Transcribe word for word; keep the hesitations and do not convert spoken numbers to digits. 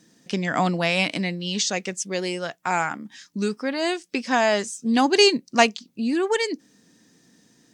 in your own way in a niche, like it's really um lucrative because nobody like you wouldn't